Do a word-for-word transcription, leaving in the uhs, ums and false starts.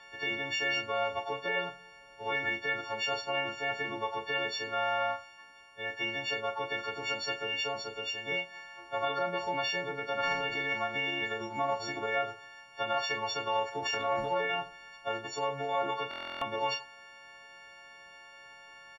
ותיגון שבא בכותל, רואים היטב את חמישה ספרים לפני אפילו בכותרת של התהילים שבכותל כתוב שם ספר ראשון, ספר שני, אבל גם בחומשים ובתנ"כים רגילים, אני לדוגמה מחזיק ביד תנ"ך של משה והרב קוק של הרב מויר, אז בצורה ברורה לא כתוב בראש